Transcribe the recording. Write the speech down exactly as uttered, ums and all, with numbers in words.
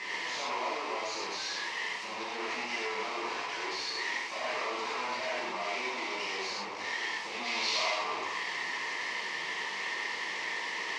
some other lawsuits in the near future in other countries. In fact, I was contacted by India, Jason, Indian sovereign.